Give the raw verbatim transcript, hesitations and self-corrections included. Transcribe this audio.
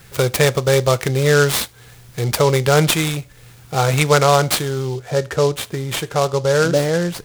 for the Tampa Bay Buccaneers, and Tony Dungy. Uh, he went on to head coach the Chicago Bears. Bears,